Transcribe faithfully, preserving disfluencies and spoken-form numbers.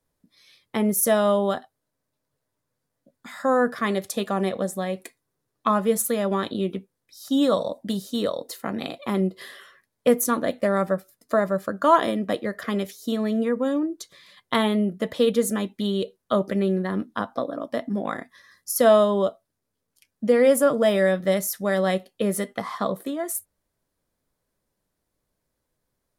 And so her kind of take on it was like, obviously I want you to heal, be healed from it. And it's not like they're ever forever forgotten, but you're kind of healing your wound, and the pages might be opening them up a little bit more. So there is a layer of this where, like, is it the healthiest?